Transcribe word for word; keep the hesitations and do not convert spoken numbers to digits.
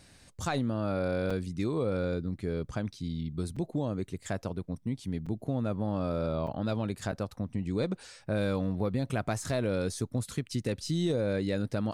Prime hein, euh, vidéo, euh, donc euh, Prime qui bosse beaucoup hein, avec les créateurs de contenu, qui met beaucoup en avant, euh, en avant les créateurs de contenu du web. Euh, on voit bien que la passerelle euh, se construit petit à petit. Euh, il y a notamment